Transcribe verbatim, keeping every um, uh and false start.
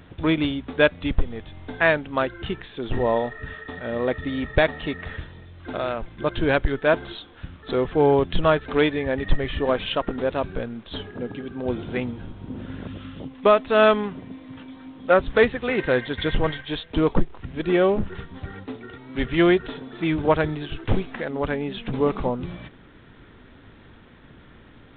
really that deep in it. And my kicks as well, uh, like the back kick, uh, not too happy with that. So for tonight's grading, I need to make sure I sharpen that up and, you know, give it more zing. But um, that's basically it. I just just wanted to just do a quick video, review it, see what I need to tweak and what I need to work on.